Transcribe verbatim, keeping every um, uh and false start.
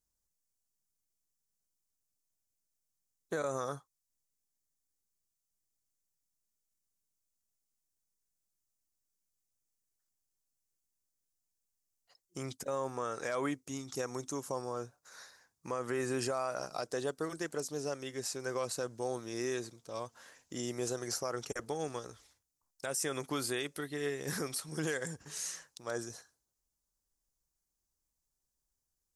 Aham. Então, mano, é a Whippin que é muito famosa. Uma vez eu já até já perguntei pras minhas amigas se o negócio é bom mesmo e tal. E minhas amigas falaram que é bom, mano. Assim, eu nunca usei porque eu não sou mulher. Mas